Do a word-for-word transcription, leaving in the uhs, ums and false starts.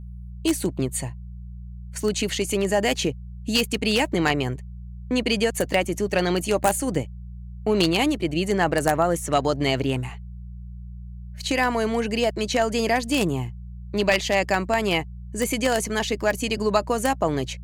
и супница. В случившейся незадаче есть и приятный момент. Не придется тратить утро на мытье посуды. У меня непредвиденно образовалось свободное время. Вчера мой муж Гри отмечал день рождения. Небольшая компания засиделась в нашей квартире глубоко за полночь